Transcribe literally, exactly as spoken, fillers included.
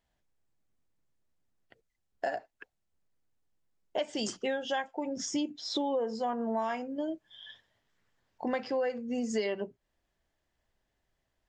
É assim, eu já conheci pessoas online, como é que eu hei de dizer?